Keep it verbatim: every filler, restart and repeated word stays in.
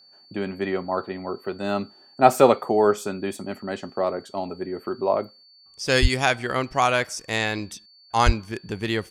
doing video marketing work for them. And I sell a course and do some information products on the Video Fruit blog. So you have your own products, and on the Video